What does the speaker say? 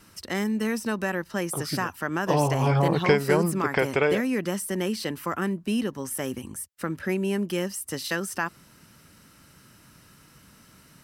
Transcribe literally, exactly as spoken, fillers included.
And there's no better place to shop for Mother's Day than Whole Foods Market. They're your destination for unbeatable savings, from premium gifts to showstop.